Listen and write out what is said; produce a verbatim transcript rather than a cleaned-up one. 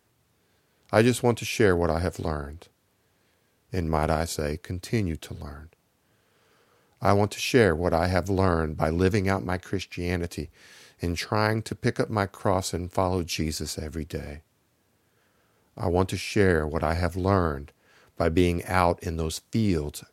I just want to share what I have learned, and might I say, continue to learn. I want to share what I have learned by living out my Christianity and trying to pick up my cross and follow Jesus every day. I want to share what I have learned by being out in those fields